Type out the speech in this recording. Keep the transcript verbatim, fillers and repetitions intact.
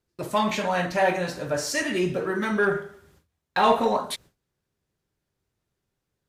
the functional antagonist of acidity, but remember, alkaline